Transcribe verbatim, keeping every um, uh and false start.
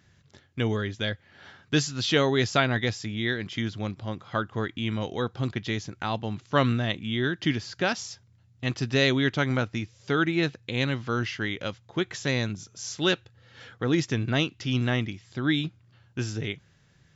No worries there. This is the show where we assign our guests a year and choose one punk, hardcore, emo, or punk-adjacent album from that year to discuss. And today we are talking about the thirtieth anniversary of Quicksand's Slip, released in nineteen ninety-three. This is a